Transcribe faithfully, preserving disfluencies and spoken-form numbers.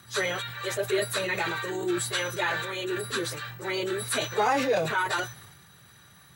Shrimp, it's the fifteen, I got my food stamps, got a brand new piercing, brand new tech. Right here.